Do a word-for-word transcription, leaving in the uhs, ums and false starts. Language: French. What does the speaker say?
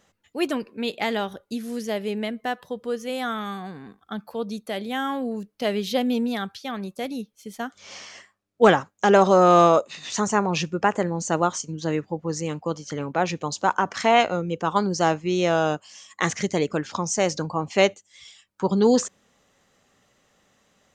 Oui, donc, mais alors, il vous avait même pas proposé un, un cours d'italien ou tu avais jamais mis un pied en Italie, c'est ça? Voilà. Alors, heu, sincèrement, je peux pas tellement savoir s'ils nous avaient proposé un cours d'italien ou pas, je pense pas. Après, heu, mes parents nous avaient, heu, inscrites à l'école française, donc en fait, pour nous,